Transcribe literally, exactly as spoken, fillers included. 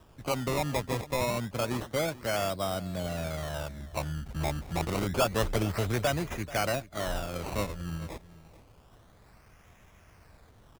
Com dèiem d'aquesta entrevista que van, eh, com, com, com realitzat dos periodistes britànics i que ara eh, són